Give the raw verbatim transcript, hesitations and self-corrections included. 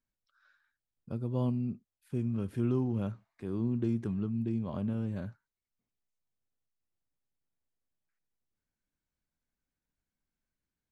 Vagabond phim về phiêu lưu hả? Kiểu đi tùm lum đi mọi nơi hả?